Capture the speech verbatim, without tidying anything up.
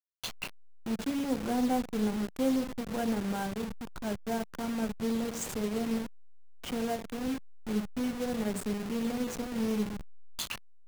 Nchini Uganda kuna hoteli kubwa na maarufu kadhaa kama vile Serena, Sheraton, Imperial na zinginezo nyingi.